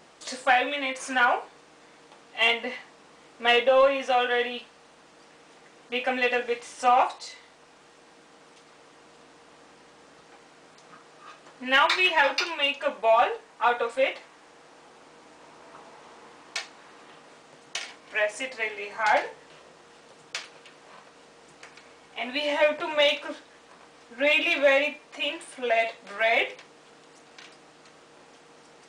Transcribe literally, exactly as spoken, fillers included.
five minutes now, and my dough is already become a little bit soft. Now we have to make a ball out of it. Press it really hard, and we have to make really very thin flat bread.